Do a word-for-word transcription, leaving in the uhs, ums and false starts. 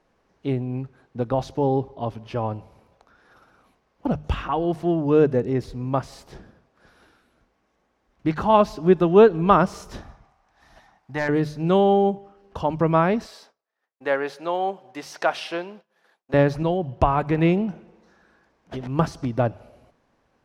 in the Gospel of John. What a powerful word that is, must. Because with the word must, there is no compromise, there is no discussion, there is no bargaining. It must be done.